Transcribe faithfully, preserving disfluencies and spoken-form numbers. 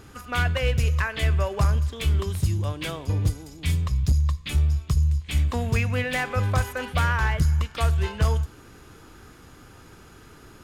My baby, I never want to lose you, oh no. We will never fuss and fight because we know